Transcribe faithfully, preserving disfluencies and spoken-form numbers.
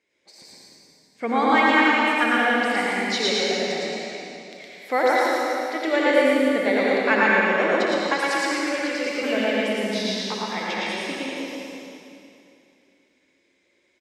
From all my accounts, another percent intuitive. First, the dualism developed and undeveloped as to recruit the colonialism of our trust.